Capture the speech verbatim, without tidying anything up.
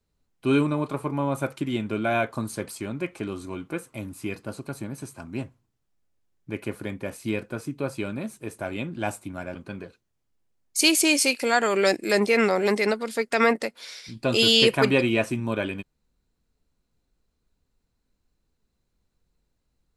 Tú de una u otra forma vas adquiriendo la concepción de que los golpes en ciertas ocasiones están bien. De que frente a ciertas situaciones está bien lastimar al entender. Sí, sí, sí, claro, lo, lo entiendo, lo entiendo perfectamente. Entonces, ¿qué Y pues cambiaría sin moral en el...